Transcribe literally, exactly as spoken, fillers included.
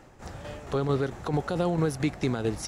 Podemos ver cómo cada uno es víctima del